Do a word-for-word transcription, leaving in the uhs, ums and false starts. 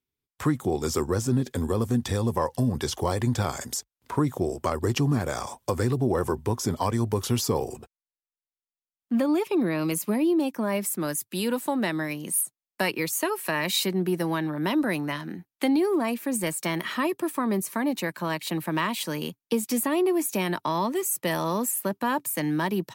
Prequel is a resonant and relevant tale of our own disquieting times. Prequel by Rachel Maddow, available wherever books and audiobooks are sold. The living room is where you make life's most beautiful memories. But your sofa shouldn't be the one remembering them. The new life-resistant, high-performance furniture collection from Ashley is designed to withstand all the spills, slip-ups, and muddy